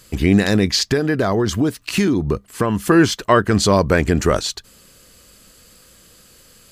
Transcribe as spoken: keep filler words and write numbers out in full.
and extended hours with Cube from First Arkansas Bank and Trust.